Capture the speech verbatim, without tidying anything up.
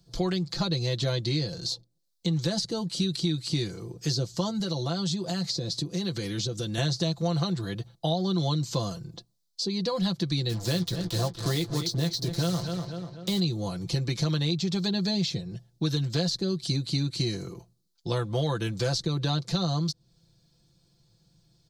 supporting cutting-edge ideas. Invesco Q Q Q is a fund that allows you access to innovators of the NASDAQ one hundred all in one fund. So you don't have to be an inventor to help create what's next to come. Anyone can become an agent of innovation with Invesco Q Q Q. Learn more at Invesco dot com.